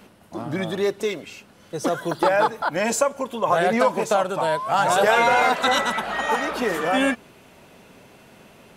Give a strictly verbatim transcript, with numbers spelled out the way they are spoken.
Bürüdüriyetteymiş. Hesap kurtuldu. Geldi. Ne hesap kurtuldu? Haberi yok kurtardı dayak. Ha, geldi. Dedi ki yani...